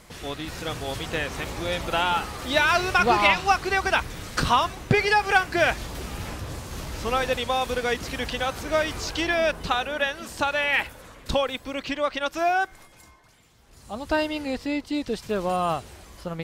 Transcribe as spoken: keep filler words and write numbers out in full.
ボディスラムを見て旋風演武だ。いやー、うまく幻惑でよけた。完璧だブランク。その間にマーブルがいちキル、キナツがいちキル、タル連鎖でトリプルキルはキナツ。あのタイミング エスエイチイー としてはその